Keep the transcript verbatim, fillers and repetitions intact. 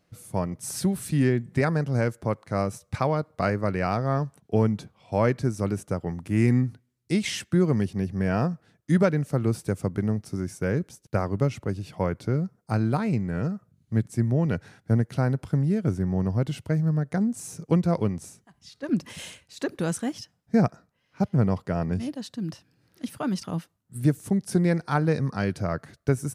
von Zu viel, der Mental Health Podcast, powered by Valeara. Und heute soll es darum gehen, ich spüre mich nicht mehr, über den Verlust der Verbindung zu sich selbst. Darüber spreche ich heute alleine mit Simone. Wir haben eine kleine Premiere, Simone. Heute sprechen wir mal ganz unter uns. Stimmt, stimmt, du hast recht. Ja, hatten wir noch gar nicht. Nee, das stimmt. Ich freue mich drauf. Wir funktionieren alle im Alltag. Das ist